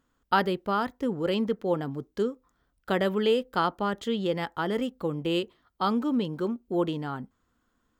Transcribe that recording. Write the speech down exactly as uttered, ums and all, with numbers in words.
அதைப் பார்த்து உறைந்து போன முத்து, கடவுளே காப்பாற்று என அலறிக்கொண்டே, அங்குமிங்கும் ஓடினான்.